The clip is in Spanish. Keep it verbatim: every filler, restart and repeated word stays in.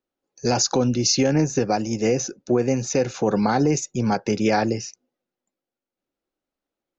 Las condiciones de validez pueden ser formales y materiales.